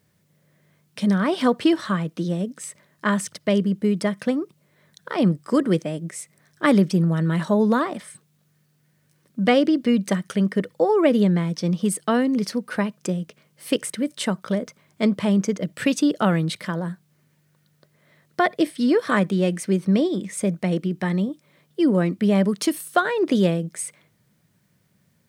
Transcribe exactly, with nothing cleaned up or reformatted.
"Can I help you hide the eggs?" asked Baby Boo Duckling. "I am good with eggs. I lived in one my whole life." Baby Boo Duckling could already imagine his own little cracked egg fixed with chocolate and painted a pretty orange colour. "But if you hide the eggs with me," said Baby Bunny, "you won't be able to find the eggs."